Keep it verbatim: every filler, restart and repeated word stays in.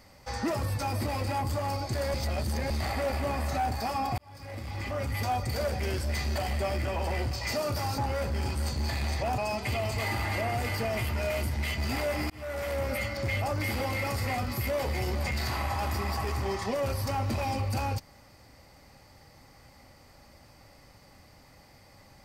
Rasta soldier from Asia, no Rasta far. Prince of Peace, Doctor No, Son of Witness, Path of righteousness. Yeah, yeah, I was wonder from soul. I teach the good words from Mount